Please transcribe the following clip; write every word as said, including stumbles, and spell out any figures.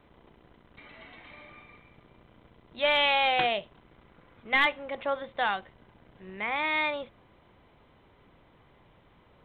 Yay! Now I can control this dog. Man, he's